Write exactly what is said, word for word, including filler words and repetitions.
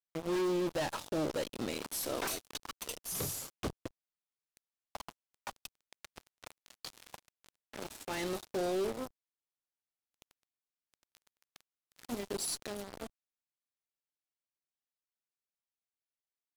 through that hole that you made. So like this. I'll find the hole. And you're just gonna